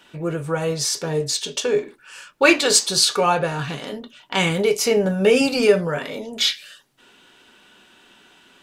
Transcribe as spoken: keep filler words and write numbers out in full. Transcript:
would have raised spades to two. We just describe our hand and it's in the medium range